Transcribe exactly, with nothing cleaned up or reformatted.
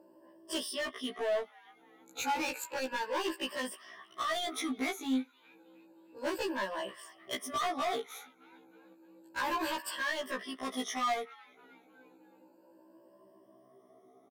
to hear people try to explain my life because I am too busy living my life. It's my life. I don't have time for people to try